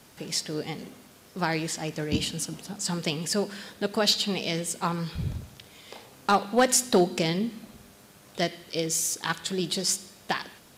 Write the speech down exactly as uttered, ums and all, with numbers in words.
phase two and various iterations of something. So the question is, um, uh, what's token that is actually just that